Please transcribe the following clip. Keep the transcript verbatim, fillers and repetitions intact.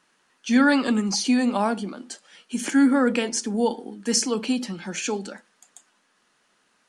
During an ensuing argument, he threw her against a wall, dislocating her shoulder.